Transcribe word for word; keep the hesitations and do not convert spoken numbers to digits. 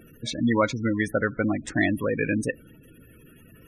and he watches movies that have been like translated into